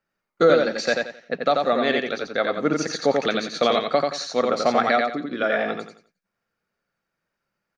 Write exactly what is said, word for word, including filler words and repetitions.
Öeldakse, et afroameeriklased peavad võrdseks kohtlemiseks olema kaks korda sama head kui ülejäänud.